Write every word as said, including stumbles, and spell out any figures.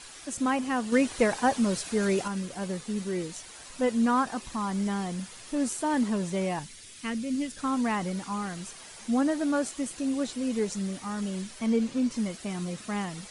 This might have wreaked their utmost fury on the other Hebrews, but not upon Nun, whose son Hosea had been his comrade in arms, one of the most distinguished leaders in the army, and an intimate family friend.